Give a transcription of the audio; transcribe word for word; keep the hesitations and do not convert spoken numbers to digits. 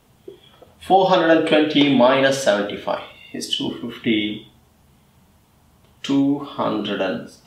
four hundred twenty minus seventy-five is two hundred fifty. two hundred